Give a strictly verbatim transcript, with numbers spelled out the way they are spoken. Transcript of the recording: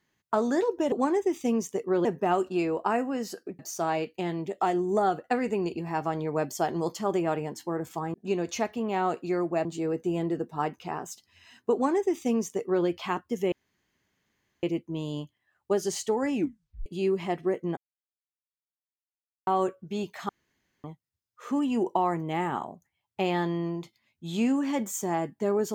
A little bit, one of the things that really about you, I was website and I love everything that you have on your website, and we'll tell the audience where to find, you know, checking out your web you at the end of the podcast. But one of the things that really captivated me was a story you had written about becoming who you are now. And you had said there was